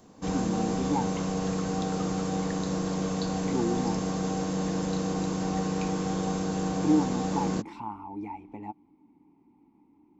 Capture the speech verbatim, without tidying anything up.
รู้นะเรื่องมันกลายเป็นข่าวใหญ่ไปแล้ว